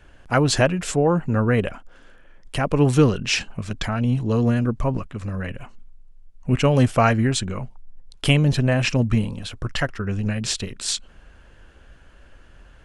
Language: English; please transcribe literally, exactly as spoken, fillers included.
I was headed for Nareda, capital village of the tiny lowland republic of Nareda, which only five years ago came into national being as a protectorate of the United States.